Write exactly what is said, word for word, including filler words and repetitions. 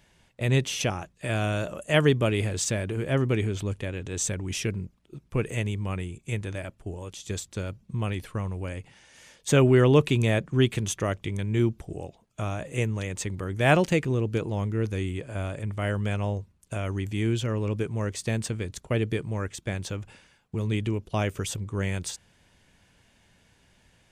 and it's shot. Uh, everybody has said, everybody who's looked at it has said we shouldn't put any money into that pool. It's just uh, money thrown away. So we're looking at reconstructing a new pool uh, in Lansingburgh. That'll take a little bit longer. The uh, environmental uh, reviews are a little bit more extensive. It's quite a bit more expensive. We'll need to apply for some grants.